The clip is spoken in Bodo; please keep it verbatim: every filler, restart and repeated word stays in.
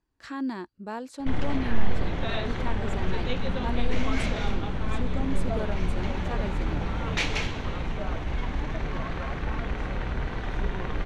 खानआ बालचन्द्र मेननजों दिथा होजानाय मालयालम सावथुन सुगम सुगमरमजों जागायजेनो।